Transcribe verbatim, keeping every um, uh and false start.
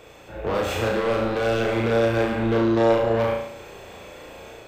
وأشهد أن لا إله إلا الله وحده